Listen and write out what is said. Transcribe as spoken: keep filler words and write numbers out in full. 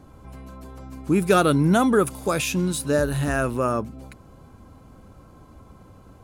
We've got a number of questions that have uh,